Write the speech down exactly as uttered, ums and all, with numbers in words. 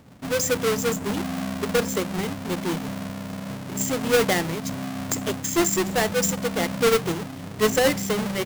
This supposes the upper segment material. Severe damage. Excessive phagocytic activity results in